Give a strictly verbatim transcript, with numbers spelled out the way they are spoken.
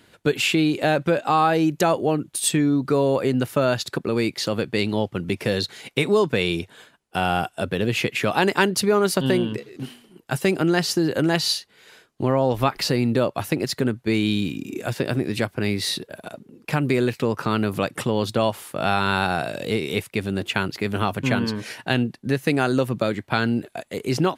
But she, uh, but I don't want to go in the first couple of weeks of it being open because it will be uh, a bit of a shit show. And and to be honest, I think mm. I think unless the, unless we're all vaccinated up, I think it's going to be. I think I think the Japanese uh, can be a little kind of like closed off uh, if given the chance, given half a chance. Mm. And the thing I love about Japan is not